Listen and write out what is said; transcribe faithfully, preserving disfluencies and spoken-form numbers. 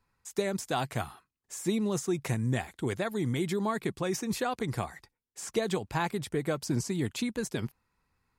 Stamps dot com. Seamlessly connect with every major marketplace and shopping cart. Schedule package pickups and see your cheapest and